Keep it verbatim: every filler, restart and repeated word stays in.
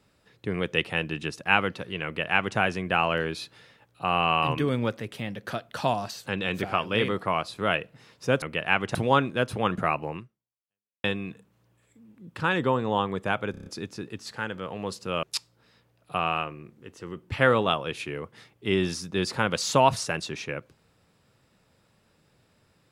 doing what they can to just advertise, you know, get advertising dollars. Um, and doing what they can to cut costs. And, and to cut labor, labor costs, right. So that's, you know, get advertising. One, that's one problem. And kind of going along with that, but it's it's it's kind of a, almost a um, it's a parallel issue. Is there's kind of a soft censorship